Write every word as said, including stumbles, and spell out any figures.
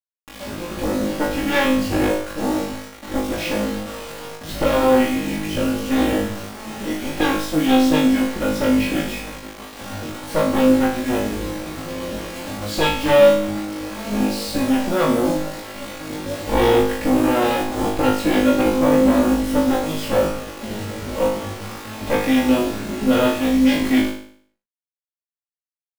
Dziwiający profesjon stała i wciąż żyje. Interesuje sędziów na całym świecie. Sam byłem zadziwiony. Sędzia z Wietnamu, która pracuje nad reformą sądownictwa, o takiej no, na razie miękkiej